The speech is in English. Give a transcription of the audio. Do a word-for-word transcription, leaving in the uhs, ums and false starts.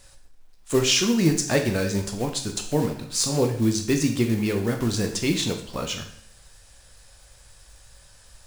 For surely it's agonizing to watch the torment of someone who is busy giving me a representation of pleasure.